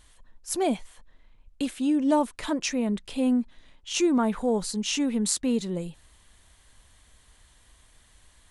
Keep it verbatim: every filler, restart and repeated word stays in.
Smith, if you love country and king, shoe my horse and shoe him speedily.